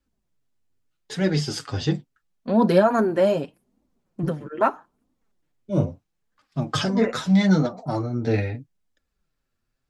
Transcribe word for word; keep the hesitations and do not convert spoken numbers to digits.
트래비스 스캇이? 어, 내 하나인데. 너 몰라? 어. 난 칸예, 왜? 칸예는 아는데,